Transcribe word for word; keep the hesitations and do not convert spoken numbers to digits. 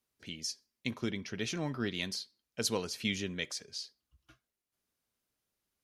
recipes, including traditional ingredients, as well as fusion mixes.